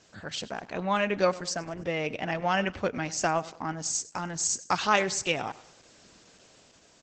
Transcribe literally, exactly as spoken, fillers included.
Hirschbeck. I wanted to go for someone big, and I wanted to put myself on a, on a, a higher scale.